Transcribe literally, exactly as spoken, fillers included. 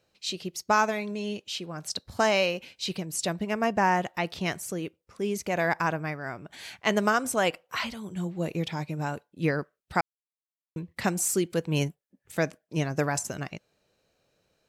She keeps bothering me. She wants to play. She comes jumping on my bed. I can't sleep. Please get her out of my room. And the mom's like, I don't know what you're talking about. You're probably come sleep with me for, you know, the rest of the night.